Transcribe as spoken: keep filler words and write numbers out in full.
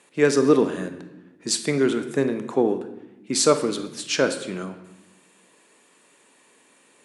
He has a little hand. His fingers are thin and cold. He suffers with his chest, you know.